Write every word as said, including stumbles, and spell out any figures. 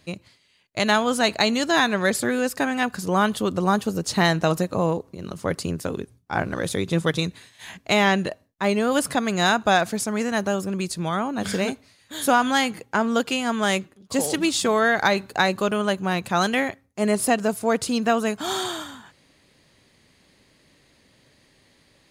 And I was like, I knew the anniversary was coming up because launch the launch was the tenth. I was like, oh, you know, the fourteenth, so our anniversary, June fourteenth. And I knew it was coming up, but for some reason I thought it was going to be tomorrow, not today. So I'm like, I'm looking, I'm like, just Cold. to be sure, I, I go to like my calendar and it said the fourteenth. I was like, oh.